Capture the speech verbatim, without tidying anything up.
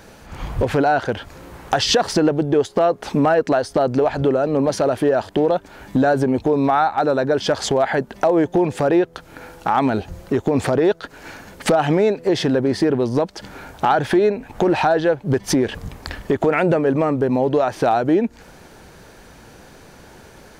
وفي الآخر الشخص اللي بده يصطاد ما يطلع يصطاد لوحده، لأنه المسألة فيها خطورة. لازم يكون معه على الأقل شخص واحد، أو يكون فريق عمل، يكون فريق فاهمين إيش اللي بيصير بالضبط، عارفين كل حاجة بتصير، يكون عندهم إلمام بموضوع الثعابين.